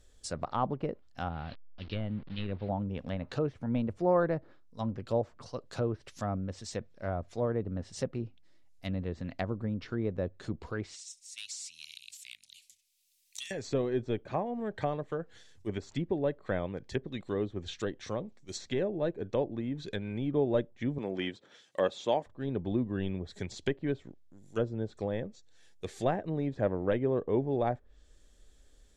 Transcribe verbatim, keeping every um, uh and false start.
subobligate. Uh, again, native along the Atlantic coast from Maine to Florida, along the Gulf Coast from Mississippi, uh, Florida to Mississippi, and it is an evergreen tree of the Cupressaceae family. Yeah, so it's a columnar conifer with a steeple-like crown that typically grows with a straight trunk. The scale-like adult leaves and needle-like juvenile leaves are a soft green to blue-green with conspicuous resinous glands. The flattened leaves have a regular oval